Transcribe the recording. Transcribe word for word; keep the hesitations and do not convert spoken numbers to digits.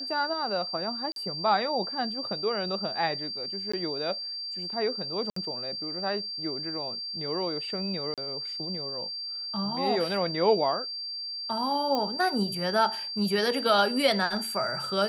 加拿大的好像还行吧，因为我看就很多人都很爱这个，就是有的就是它有很多种种类，比如说它有这种牛肉，有生牛肉，有熟牛肉，也哦有那种牛肉丸儿。哦，那你觉得你觉得这个越南粉儿和